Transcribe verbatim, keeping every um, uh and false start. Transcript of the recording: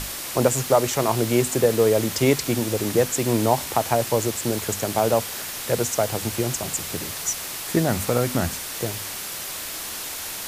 Und das ist, glaube ich, schon auch eine Geste der Loyalität gegenüber dem jetzigen noch Parteivorsitzenden Christian Baldauf, der bis zweitausendvierundzwanzig gewählt ist. Vielen Dank, Frederik Merx. Gerne.